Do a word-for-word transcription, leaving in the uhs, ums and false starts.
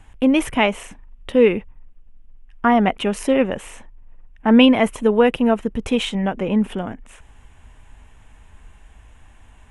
In this case, too, I am at your service. I mean as to the working of the petition, not the influence.